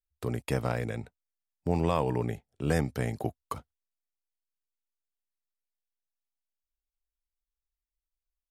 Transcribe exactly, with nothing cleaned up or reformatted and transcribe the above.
lattuni keväinen, mun lauluni lempein kukka.